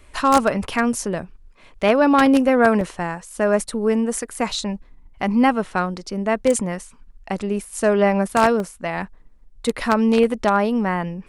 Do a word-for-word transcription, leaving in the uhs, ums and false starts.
Carver and Councillor. They were minding their own affairs so as to win the succession, and never found it in their business, at least so long as I was there, to come near the dying man.